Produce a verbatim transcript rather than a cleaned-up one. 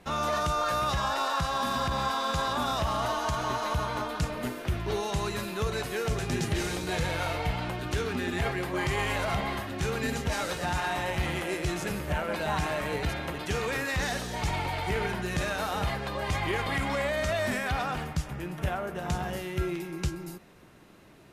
Oh, you know they're doing it here and there, they're doing it everywhere, they're doing it in paradise, in paradise. They're doing it here and there, everywhere, in paradise.